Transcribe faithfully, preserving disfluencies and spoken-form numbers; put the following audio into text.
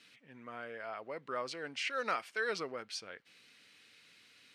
in my uh, web browser, and sure enough, there is a website.